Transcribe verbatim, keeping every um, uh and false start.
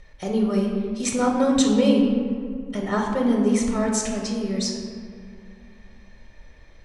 Anyway, he's not known to me, and I've been in these parts twenty years.